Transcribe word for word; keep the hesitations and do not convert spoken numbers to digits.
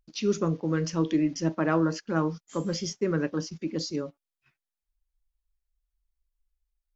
arxius van començar a utilitzar paraules claus com a sistema de classificació.